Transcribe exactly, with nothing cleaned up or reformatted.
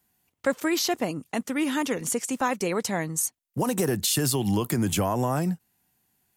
for free shipping and three sixty-five day returns. Want to get a chiseled look in the jawline?